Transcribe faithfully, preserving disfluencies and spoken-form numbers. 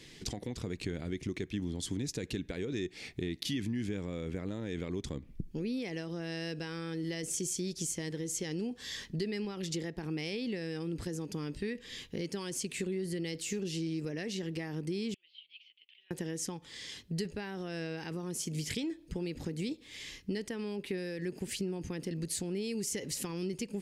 Cette rencontre avec, avec l'Ocapi, vous vous en souvenez, c'était à quelle période et, et qui est venu vers, vers l'un et vers l'autre? Oui, alors euh, ben, la C C I qui s'est adressée à nous, de mémoire je dirais par mail, euh, en nous présentant un peu. Étant assez curieuse de nature, j'ai voilà, j'ai regardé, je me suis dit que c'était très intéressant de par euh, avoir un site vitrine pour mes produits, notamment que le confinement pointait le bout de son nez, où enfin, on était confinés